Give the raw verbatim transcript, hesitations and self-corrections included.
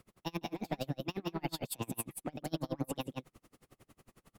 And eventually, like, Man Man Rush Chance, where the game once again